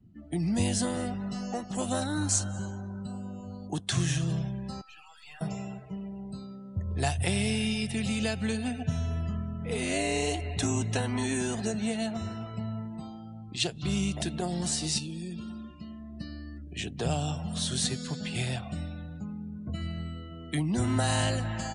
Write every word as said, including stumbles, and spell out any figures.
Une maison en province où toujours je reviens. La haie de lilas bleu et tout un mur de lierre. J'habite dans ses yeux, je dors sous ses paupières. Une malle